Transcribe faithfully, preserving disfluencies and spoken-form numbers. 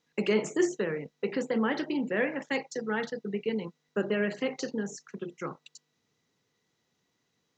against this variant, because they might have been very effective right at the beginning, but their effectiveness could have dropped.